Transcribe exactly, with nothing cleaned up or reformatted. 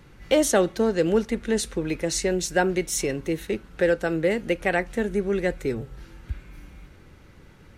És autor de múltiples publicacions d'àmbit científic, però també de caràcter divulgatiu.